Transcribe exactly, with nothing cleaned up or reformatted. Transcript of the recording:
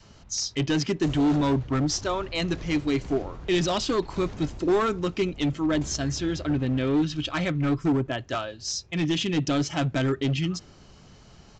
It does get the dual mode Brimstone and the Paveway four. It is also equipped with forward-looking infrared sensors under the nose, which I have no clue what that does. In addition, it does have better engines.